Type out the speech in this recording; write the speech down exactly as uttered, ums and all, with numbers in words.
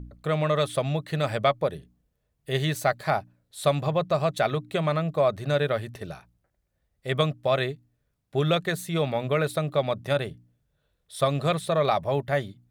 ଆକ୍ରମଣର ସମ୍ମୁଖୀନ ହେବା ପରେ ଏହି ଶାଖା ସମ୍ଭବତଃ ଚାଲୁକ୍ୟମାନଙ୍କ ଅଧୀନରେ ରହିଥିଲା ଏବଂ ପରେ ପୁଲକେଶୀ ଓ ମଙ୍ଗଳେଶଙ୍କ ମଧ୍ୟରେ ସଂଘର୍ଷର ଲାଭ ଉଠାଇ